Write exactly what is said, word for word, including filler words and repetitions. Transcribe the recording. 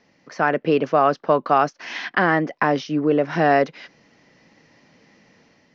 Side of Paedophiles podcast, and as you will have heard,